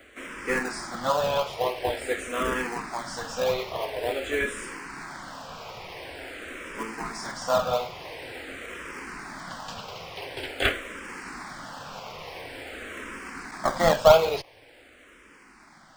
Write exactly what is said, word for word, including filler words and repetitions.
Again, this is the milliamps, one point six nine, one point six eight on the lemon juice, one point six seven. Okay, and finally,